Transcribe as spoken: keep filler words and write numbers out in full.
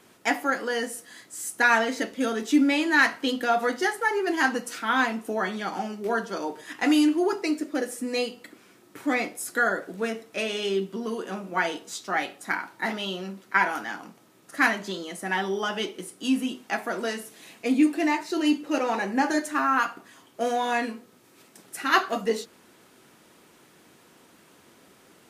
effortless, stylish appeal that you may not think of or just not even have the time for in your own wardrobe. I mean, who would think to put a snake print skirt with a blue and white striped top? I mean, I don't know. It's kind of genius, and I love it. It's easy, effortless, and you can actually put on another top on top of this